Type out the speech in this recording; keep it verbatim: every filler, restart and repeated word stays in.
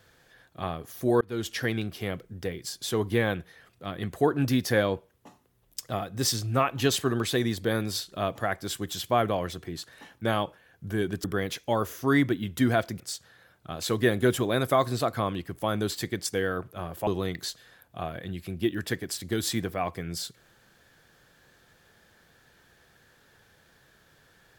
uh, for those training camp dates. So again, uh, important detail. Uh, this is not just for the Mercedes-Benz uh, practice, which is five dollars a piece. Now, the, the branch are free, but you do have to get uh, So again, go to Atlanta Falcons dot com. You can find those tickets there, uh, follow the links, uh, and you can get your tickets to go see the Falcons.